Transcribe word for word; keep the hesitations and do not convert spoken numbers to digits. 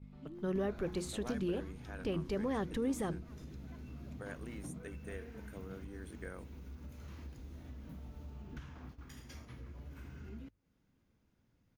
যত্ন লোৱাৰ প্ৰতিশ্ৰুতি দিয়ে তেন্তে মই আঁতৰি যাম Or at least they did a couple of years ago.